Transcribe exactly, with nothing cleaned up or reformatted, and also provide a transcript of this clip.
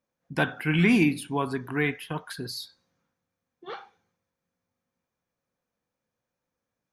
That release was a great success.